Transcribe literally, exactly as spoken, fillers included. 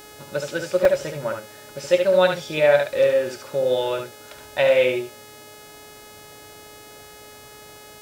let's, let's look at the second one. The second one here is called a